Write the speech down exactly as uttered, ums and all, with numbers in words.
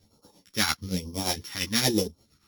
จากหน่วยงาน China Lab